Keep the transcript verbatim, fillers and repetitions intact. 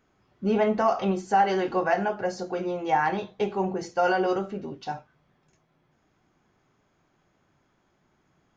Diventò emissario del governo presso quegli indiani e conquistò la loro fiducia.